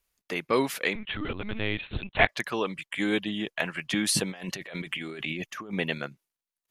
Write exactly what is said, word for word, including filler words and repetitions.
They both aim to eliminate syntactical ambiguity and reduce semantic ambiguity to a minimum.